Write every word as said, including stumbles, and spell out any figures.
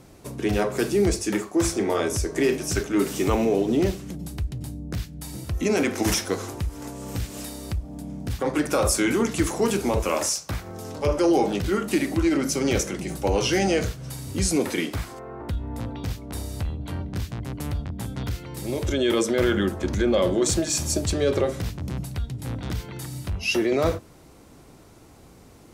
При необходимости легко снимается. Крепится к люльке на молнии и на липучках. В комплектацию люльки входит матрас. Подголовник люльки регулируется в нескольких положениях изнутри. Внутренние размеры люльки. Длина восемьдесят сантиметров, ширина